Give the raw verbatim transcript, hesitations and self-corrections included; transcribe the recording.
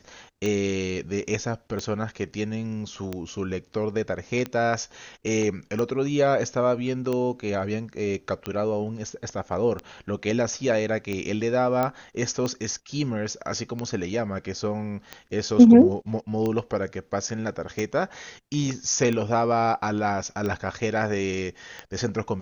eh, de esas personas que tienen su, su lector de tarjetas. Eh, el otro día estaba viendo que habían eh, capturado a un es- estafador. Lo que él hacía era que él le daba estos skimmers, así como se le llama, que son esos Ujú. como mo- módulos para que pasen la tarjeta, y se los daba a las, a las cajeras de, de centros comerciales